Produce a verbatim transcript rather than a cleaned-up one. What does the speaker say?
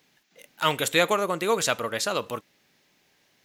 Aunque estoy de acuerdo contigo que se ha progresado, porque